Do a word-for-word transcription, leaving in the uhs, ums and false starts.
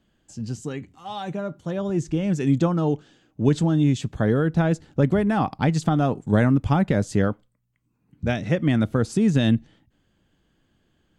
It's just like, oh, I gotta play all these games, and you don't know which one you should prioritize. Like right now, I just found out right on the podcast here that Hitman, the first season,